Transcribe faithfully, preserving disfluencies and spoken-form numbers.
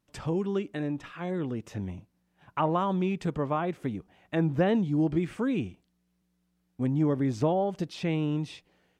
totally and entirely to me. Allow me to provide for you, and then you will be free. When you are resolved to change,